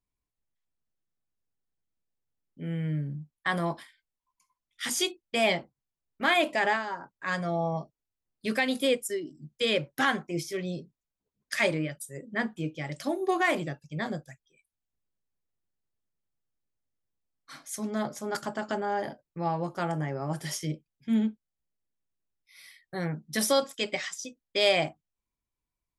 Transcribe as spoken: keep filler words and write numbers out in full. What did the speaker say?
うん。あの、走って、前から、あの、床に手ついて、バンって後ろに帰るやつ。なんていうっけあれ、トンボ帰りだったっけなんだったっけ？そんな、そんなカタカナはわからないわ、私。うん。うん。助走つけて走って、